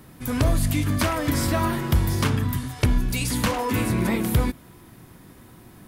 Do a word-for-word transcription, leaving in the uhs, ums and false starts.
The mosquito inside, these phones made from